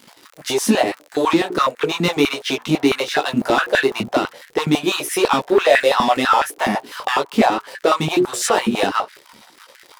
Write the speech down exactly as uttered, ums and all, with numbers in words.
जिसलै courier company ने मेरी चिट्ठी देने शा इनकार करी दित्ता ते मिगी इसी आपूं लैने औने आस्तै आखेआ तां मिगी गुस्सा आई गेआ हा।